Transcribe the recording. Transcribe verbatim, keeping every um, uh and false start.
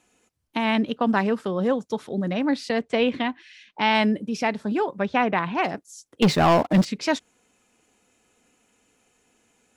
En ik kwam daar heel veel heel toffe ondernemers uh, tegen. En die zeiden van, joh, wat jij daar hebt, is wel een succes.